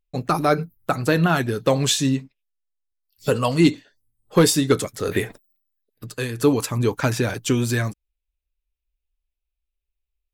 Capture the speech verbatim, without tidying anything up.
大单挡在那里的东西，很容易会是一个转折点。诶，这我长久看下来就是这样。